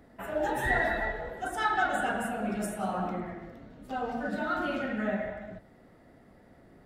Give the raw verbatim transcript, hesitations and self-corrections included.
So let's start, let's talk about this episode we just saw here. So for John, Dave, and Rick,